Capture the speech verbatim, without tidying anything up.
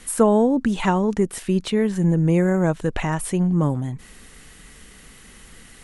Soul beheld its features in the mirror of the passing moment.